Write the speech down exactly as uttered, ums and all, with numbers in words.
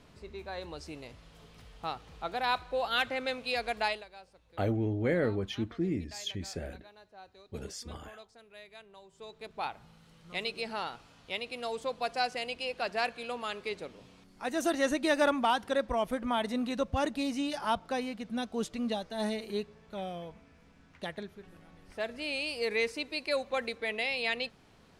City का ये machine है। हाँ, अगर आपको आठ एम एम की अगर डाई लगा सकते हो। I will wear what you please, she said with a smile. Production रहेगा नौ सौ के पार, यानी कि हाँ, यानी कि नौ सौ पचास, यानी कि एक हजार किलो मान के चलो। अच्छा सर, जैसे कि अगर हम बात करें प्रॉफिट मार्जिन की, तो पर केजी आपका ये कितना कॉस्टिंग जाता है एक कैटल फीड बनाने? सर जी रेसिपी के ऊपर डिपेंड है, यानी